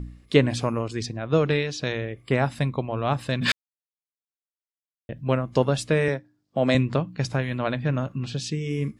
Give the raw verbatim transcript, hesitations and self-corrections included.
quiénes son los diseñadores, eh, qué hacen, cómo lo hacen. Bueno, todo este momento que está viviendo Valencia, no, no sé si